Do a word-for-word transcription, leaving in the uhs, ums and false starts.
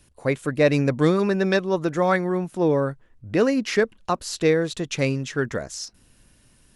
Quite forgetting the broom in the middle of the drawing-room floor, Billy tripped upstairs to change her dress.